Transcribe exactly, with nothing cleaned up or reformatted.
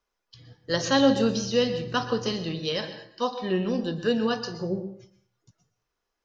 La salle audiovisuelle du Parc Hôtel de Hyères porte le nom de Benoît Groult.